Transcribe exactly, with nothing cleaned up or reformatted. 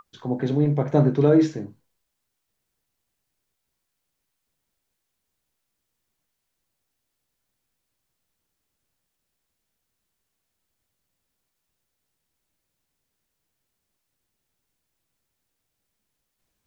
Es como que es muy impactante. ¿Tú la viste?